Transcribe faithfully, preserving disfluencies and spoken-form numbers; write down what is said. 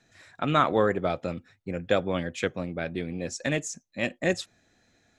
I'm not worried about them, you know, doubling or tripling by doing this. And it's, and it's